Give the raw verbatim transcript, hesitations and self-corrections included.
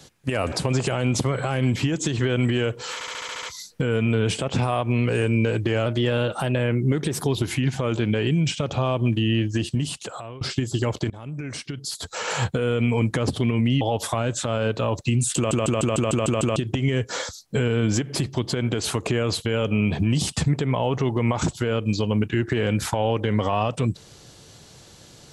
Ja, zwanzig einundvierzig werden wir eine Stadt haben, in der wir eine möglichst große Vielfalt in der Innenstadt haben, die sich nicht ausschließlich auf den Handel stützt ähm, und Gastronomie, auf Freizeit, auf dienstleistliche Dinge. Äh, siebzig Prozent des Verkehrs werden nicht mit dem Auto gemacht werden, sondern mit Ö P N V, dem Rad und